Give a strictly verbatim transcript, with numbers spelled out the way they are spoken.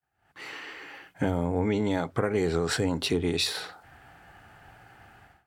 у меня прорезался интерес